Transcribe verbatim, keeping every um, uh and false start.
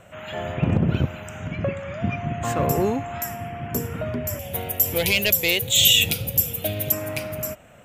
So we're here in the beach.